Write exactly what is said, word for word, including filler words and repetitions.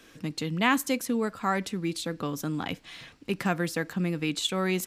gymnastics who work hard to reach their goals in life. It covers their coming of age stories